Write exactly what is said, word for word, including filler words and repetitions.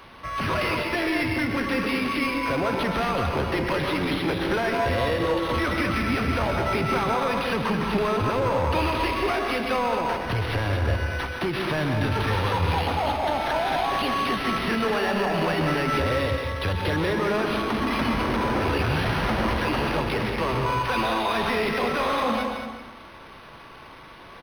moi que tu parles. T'es pas Simus McFly. Eh non. Sûr que tu vires tant de tes parents avec ce coup de poing. Non. Comment c'est quoi qui est tendre? T'es fan. T'es fan de forum. Qu'est-ce que c'est que ce nom à la mormoine, là? Eh, tu vas te calmer, Moloch? Oui. Comment t'enquête pas? Vraiment, arrêtez, t'entends?